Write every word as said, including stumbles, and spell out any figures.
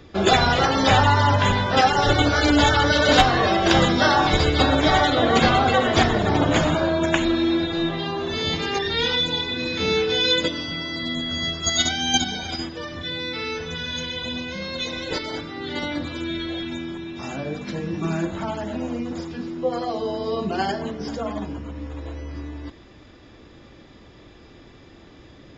My pipes before man's dawn.